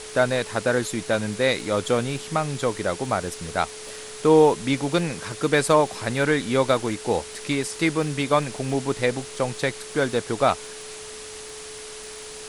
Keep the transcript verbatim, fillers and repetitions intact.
단에 다다를 수 있다는데 여전히 희망적이라고 말했습니다. 또 미국은 각급에서 관여를 이어가고 있고 특히 스티븐 비건 국무부 대북정책 특별대표가